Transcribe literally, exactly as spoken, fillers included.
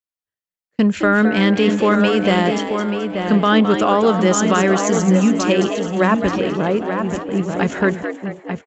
Confirm, Andy, for me that combined with all of this, viruses mutate rapidly, right? I've heard. I've